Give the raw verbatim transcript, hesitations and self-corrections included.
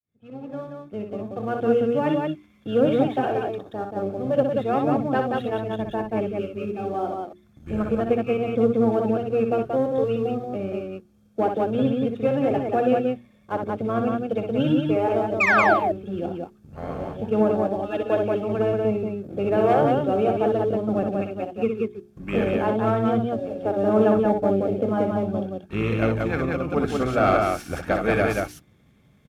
Con un formato virtual y hoy se está, está con los números que llevamos estamos llegando a sacar casi diez mil abogados. Imagínate que en este último cuatrimestre que pasó tuvimos eh, cuatro mil inscripciones, de las cuales aproximadamente tres mil quedaron de manera definitiva. Así que bueno, vamos a ver cuál es el número de, de graduados y todavía falta el segundo cuatrimestre. Así que eh, año a año se redobla un poco el tema de más números. Eh, ¿Alguna cuáles son las, las carreras